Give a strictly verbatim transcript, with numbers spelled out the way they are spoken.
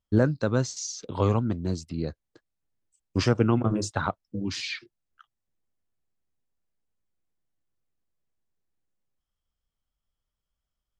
لا انت بس غيران من الناس ديت وشايف ان هم ما يستحقوش.